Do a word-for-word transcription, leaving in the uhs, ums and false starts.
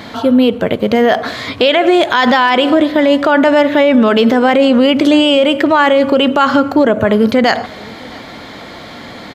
ஏற்படுகிறது. எனவே அந்த அறிகுறிகளை கொண்டவர்கள் முடிந்தவரை வீட்டிலேயே இருக்குமாறு குறிப்பாக கூறப்படுகின்றனர்.